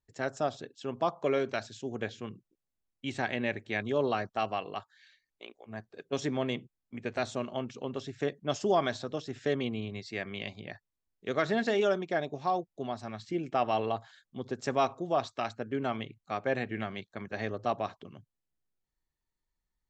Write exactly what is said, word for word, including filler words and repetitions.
että sä et saa, sun on pakko löytää se suhde sun isäenergian jollain tavalla. Niin kun, että tosi moni, mitä tässä on, on, on tosi, fe, no Suomessa tosi feminiinisiä miehiä, joka sinänsä ei ole mikään niin kuin haukkumasana sillä tavalla, mutta että se vaan kuvastaa sitä dynamiikkaa, perhedynamiikkaa, mitä heillä on tapahtunut.